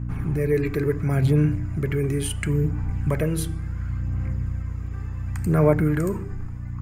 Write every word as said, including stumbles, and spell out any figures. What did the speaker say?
there is a little bit margin between these two buttons. Now what we'll do,